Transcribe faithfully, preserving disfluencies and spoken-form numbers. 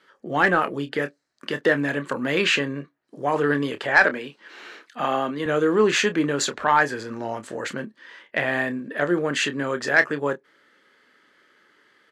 why not we get get them that information while they're in the academy? Um, you know, there really should be no surprises in law enforcement, and everyone should know exactly what